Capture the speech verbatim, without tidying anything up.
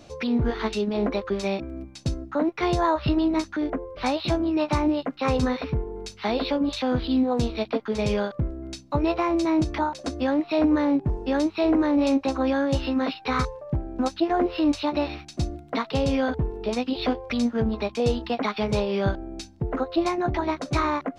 ピング始めんでくれ。今回は惜しみなく、最初に値段言っちゃいます。最初に商品を見せてくれよ。お値段なんと、よんせんまん、よんせんまんえんでご用意しました。もちろん新車です。高えよ、テレビショッピングに出ていけたじゃねえよ。こちらのトラクター、